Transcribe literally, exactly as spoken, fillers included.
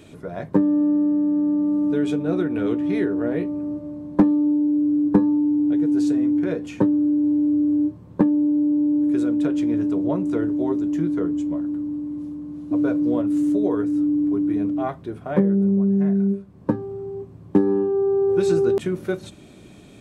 fact, there's another note here, right? I get the same pitch because I'm touching it at the one-third or the two-thirds mark. I'll bet one-fourth would be an octave higher than one-half. This is the two-fifths